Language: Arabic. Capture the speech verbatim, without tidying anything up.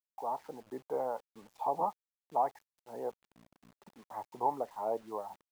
وعارفة إن البيت ده لأصحابها، بالعكس هي هتسيبهم لك عادي،